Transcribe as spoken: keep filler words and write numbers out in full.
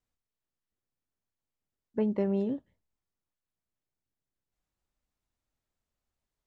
Veinte mil.